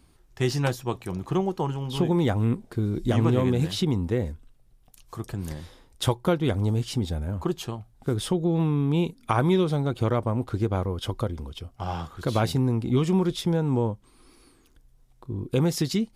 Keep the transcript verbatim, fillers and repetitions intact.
대신할 수밖에 없는 그런 것도 어느 정도 소금이 양 그 양념의 되겠네. 핵심인데 그렇겠네. 젓갈도 양념의 핵심이잖아요. 그렇죠. 그러니까 소금이 아미노산과 결합하면 그게 바로 젓갈인 거죠. 아, 그러니까 맛있는 게 요즘으로 치면 뭐 그 엠에스지